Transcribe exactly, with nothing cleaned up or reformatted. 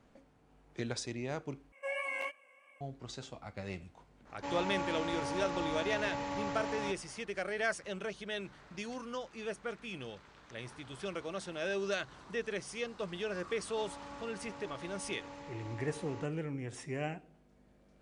en la seriedad porque es un proceso académico. Actualmente la Universidad Bolivariana imparte diecisiete carreras en régimen diurno y vespertino. La institución reconoce una deuda de trescientos millones de pesos con el sistema financiero. El ingreso total de la universidad